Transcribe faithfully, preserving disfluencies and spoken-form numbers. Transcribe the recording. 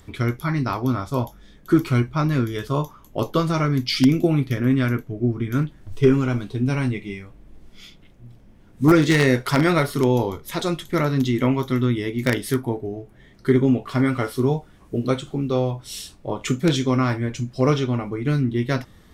결판이 나고 나서 그 결판에 의해서 어떤 사람이 주인공이 되느냐를 보고 우리는 대응을 하면 된다는 얘기예요. 물론 이제 가면 갈수록 사전투표라든지 이런 것들도 얘기가 있을 거고, 그리고 뭐 가면 갈수록 뭔가 조금 더 어, 좁혀지거나 아니면 좀 벌어지거나 뭐 이런 얘기가